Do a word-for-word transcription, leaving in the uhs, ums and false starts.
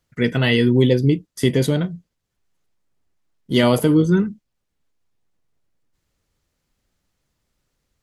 Aprietan ahí es Will Smith, ¿sí te suena? ¿Y a vos te gustan?